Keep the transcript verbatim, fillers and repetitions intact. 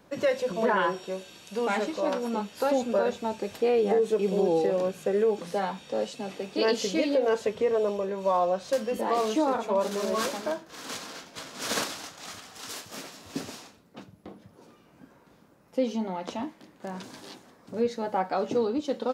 Дитячих малюнків. Дуже бачиш, класно. Воно точно, точно таке, як дуже і було. Дуже вийшло, люкс. Да, точно таке. Наші і ще діти, є... наша Кіра намалювала. Ще десь да, бавився чорна майка. Це жіноча. Так. Вийшла так, а у чоловіча трохи